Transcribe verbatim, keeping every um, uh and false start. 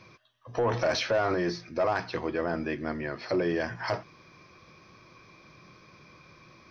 A portás felnéz, de látja, hogy a vendég nem jön feléje, hát